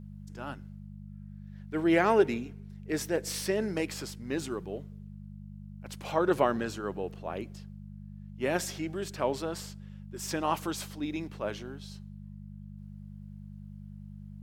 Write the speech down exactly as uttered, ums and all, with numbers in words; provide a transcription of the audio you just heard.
It's done. The reality is that sin makes us miserable. That's part of our miserable plight. Yes, Hebrews tells us that sin offers fleeting pleasures.